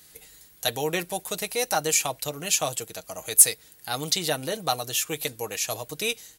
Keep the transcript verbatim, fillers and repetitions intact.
তাই বোর্ডের পক্ষ থেকে তাদের সব ধরনের সহযোগিতা করা হয়েছে, এমনটি জানলেন বাংলাদেশ ক্রিকেট বোর্ডের সভাপতি